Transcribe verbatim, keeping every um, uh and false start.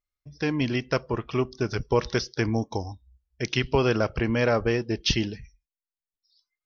Actualmente milita por Club de Deportes Temuco, equipo de la Primera B de Chile.